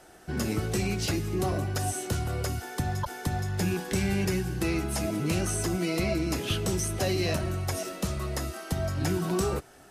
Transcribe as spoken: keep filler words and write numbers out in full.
Не тычет нос, ты перед этим не сумеешь устоять. Любовь